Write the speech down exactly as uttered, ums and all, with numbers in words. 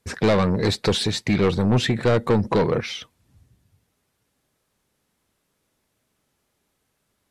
Mezclaban estos estilos de música con covers.